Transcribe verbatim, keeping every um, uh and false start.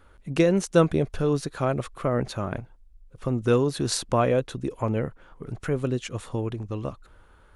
Against them be imposed a kind of quarantine upon those who aspire to the honor and privilege of holding the luck.